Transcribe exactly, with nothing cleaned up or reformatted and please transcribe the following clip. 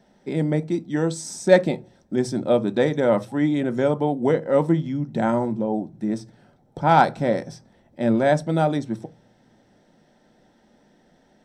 and make it your second listen of the day. They are free and available wherever you download this podcast. And last but not least, before